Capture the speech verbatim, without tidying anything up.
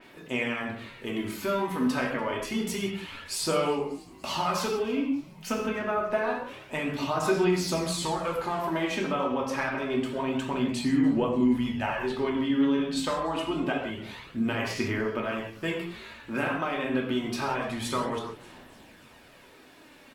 and a new film from Taika Waititi. So possibly something about that, and possibly some sort of confirmation about what's happening in twenty twenty-two, what movie that is going to be related to Star Wars. Wouldn't that be nice to hear? But I think that might end up being tied to Star Wars